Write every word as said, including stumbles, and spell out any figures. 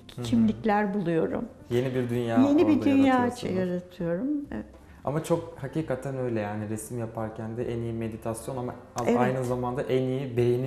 kimlikler buluyorum. Yeni bir dünya Yeni bir dünya yaratıyorum. Evet. Ama çok hakikaten öyle yani resim yaparken de en iyi meditasyon ama evet. aynı zamanda en iyi beyni